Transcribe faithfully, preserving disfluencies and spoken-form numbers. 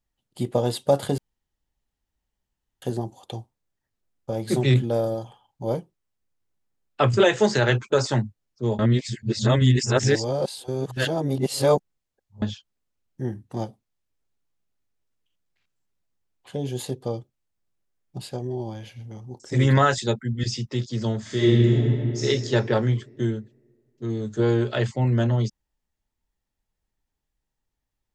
qui paraissent pas très, très importants. Par exemple, Ok. la... Ouais, Après, l'iPhone, c'est la réputation. So, Jamil, Jamil ist das ist. ouais, ce... Jamil Essaou. Hmm, ouais. Après, je sais pas. Sincèrement, ouais, je C'est aucune idée. l'image, c'est la publicité qu'ils ont fait et tout. C'est elle qui a permis que, que, que iPhone, maintenant,